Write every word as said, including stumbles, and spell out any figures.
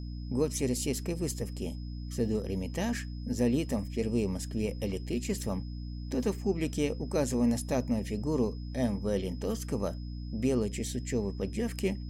Год Всероссийской выставки. В саду Эрмитаж, залитом впервые в Москве электричеством, кто-то в публике, указывая на статную фигуру М В Лентовского в белой чесучевой поддевке,